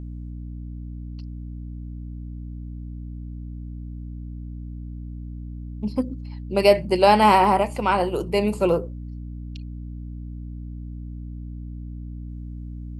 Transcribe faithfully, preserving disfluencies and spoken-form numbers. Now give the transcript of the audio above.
بجد لو انا هركم على اللي قدامي خلاص.